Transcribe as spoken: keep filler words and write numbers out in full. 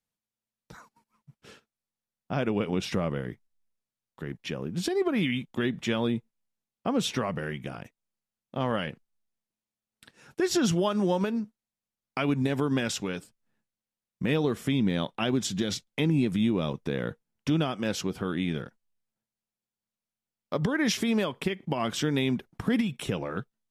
I'd have went with strawberry. Grape jelly. Does anybody eat grape jelly? I'm a strawberry guy. All right. This is one woman I would never mess with. Male or female, I would suggest any of you out there, do not mess with her either. A British female kickboxer named Pretty Killer